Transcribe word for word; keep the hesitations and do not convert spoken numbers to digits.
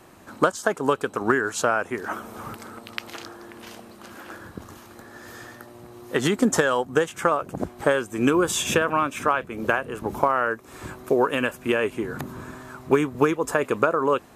Let's take a look at the rear side here. As you can tell, this truck has the newest chevron striping that is required for N F P A here. We, we will take a better look